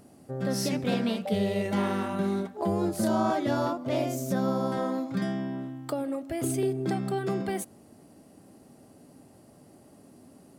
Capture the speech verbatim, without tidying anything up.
Siempre me queda un solo peso. Con un pesito, con un pesito.